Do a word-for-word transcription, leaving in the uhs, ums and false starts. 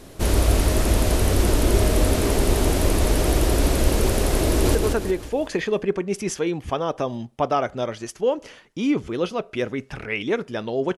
Век Fox решила преподнести своим фанатам подарок на Рождество и выложила первый трейлер для нового